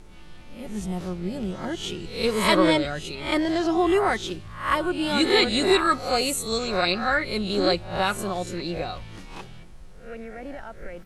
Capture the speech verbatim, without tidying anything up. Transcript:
It was never really Archie. It was never then, really Archie. And then there's a whole new Archie. I would be on You could you that. could replace Lily Reinhardt and be like, that's an alter ego. When you're ready to upgrade,